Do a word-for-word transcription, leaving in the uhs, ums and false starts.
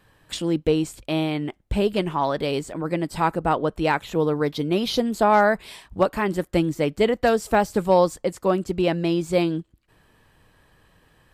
actually based in pagan holidays, and we're going to talk about what the actual originations are, what kinds of things they did at those festivals. It's going to be amazing.